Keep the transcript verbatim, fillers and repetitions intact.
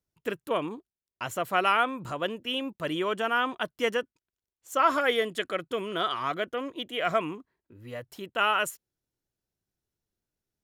कृत्वम् असफलां भवन्तीं परियोजनाम् अत्यजत्, साहाय्यं च कर्तुं न आगतम् इति अहं व्यथिता अस्मि।